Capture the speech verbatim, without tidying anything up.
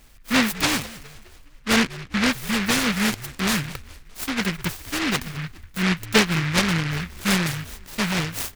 When with her very hurt blood, she would have defended him and given willingly her life for his.